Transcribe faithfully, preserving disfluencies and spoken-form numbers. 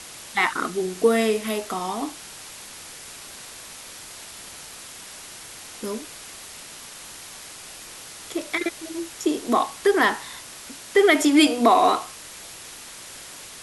là ở vùng quê hay có. Đúng. Thế ai chị bỏ, tức là tức là chị định bỏ